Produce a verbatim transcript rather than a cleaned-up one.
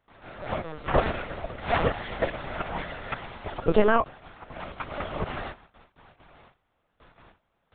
Who came out?